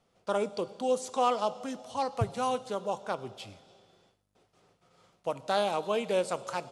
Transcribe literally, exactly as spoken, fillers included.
ត្រូវទទួលស្គាល់អំពីផលប្រយោជន៍របស់កម្ពុជាប៉ុន្តែអ្វីដែលសំខាន់